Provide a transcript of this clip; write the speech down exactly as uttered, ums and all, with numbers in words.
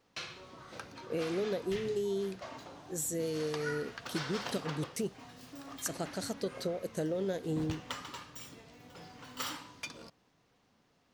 לא נעים לי, זה קידוד תרבותי. צריך לקחת אותו, את הלא נעים,